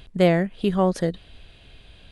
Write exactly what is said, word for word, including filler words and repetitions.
There he halted.